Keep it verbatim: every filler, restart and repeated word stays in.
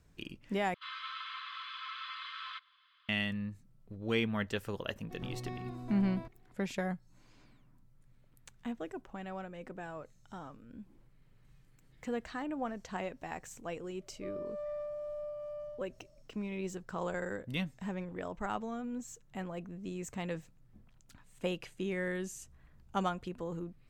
Yeah. And way more difficult, I think, than it used to be. Mm-hmm. For sure. I have like a point I want to make about, um, because I kind of want to tie it back slightly to like communities of color yeah. having real problems and like these kind of fake fears among people who